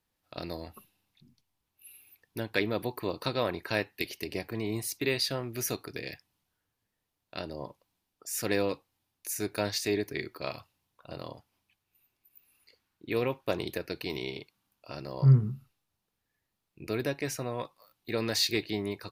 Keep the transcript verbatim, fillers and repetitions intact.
あの、なんか今僕は香川に帰ってきて逆にインスピレーション不足で、あの、それを痛感しているというか、あの、ヨーロッパにいた時に、あの、うん。どれだけその、いろんな刺激に